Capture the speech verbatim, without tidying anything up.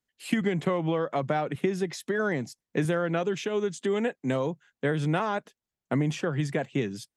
Huegentobler about his experience. Is there another show that's doing it? No, there's not. I mean, sure, he's got his,